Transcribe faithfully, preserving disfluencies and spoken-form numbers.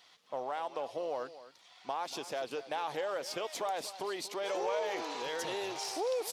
around the horn. Mashas has it. Now Harris, he'll try his three straight away. There it is. Woo.